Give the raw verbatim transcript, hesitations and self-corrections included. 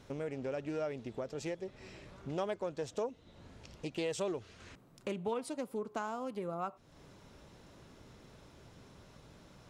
No me brindó la ayuda veinticuatro siete, no me contestó y quedé solo. El bolso que fue hurtado llevaba